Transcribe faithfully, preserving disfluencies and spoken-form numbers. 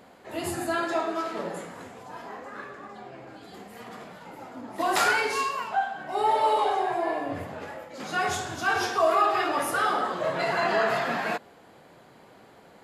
Precisamos de alguma coisa. Vocês... Oh! Já, já estourou a emoção?